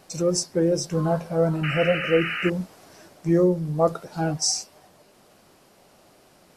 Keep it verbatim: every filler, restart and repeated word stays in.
Rules players do not have an inherent right to view mugged hands.